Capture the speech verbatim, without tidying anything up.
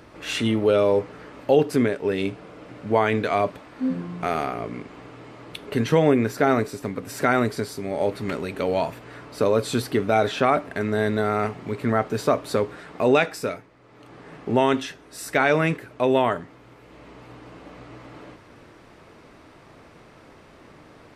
she will ultimately wind up um, controlling the Skylink system, but the Skylink system will ultimately go off. So let's just give that a shot, and then uh, we can wrap this up. So Alexa, launch Skylink alarm.